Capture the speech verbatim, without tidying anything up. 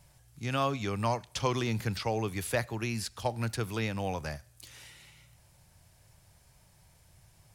You know, you're not totally in control of your faculties cognitively and all of that.